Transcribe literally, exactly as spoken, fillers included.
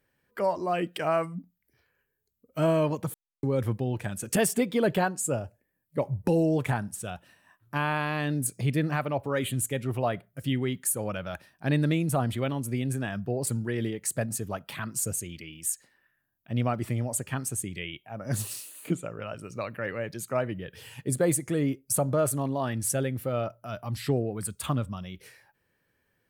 got like, um, uh, what the f- word for ball cancer? Testicular cancer. Got ball cancer. And he didn't have an operation scheduled for like a few weeks or whatever. And in the meantime, she went onto the internet and bought some really expensive like cancer C Ds. And you might be thinking, what's a cancer C D? And because I realized that's not a great way of describing it. It's basically some person online selling for, uh, I'm sure what was a ton of money,